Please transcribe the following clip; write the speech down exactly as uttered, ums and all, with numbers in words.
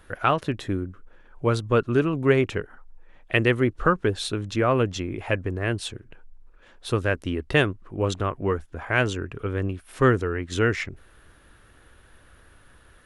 altitude was but little greater, and every purpose of geology had been answered, so that the attempt was not worth the hazard of any further exertion.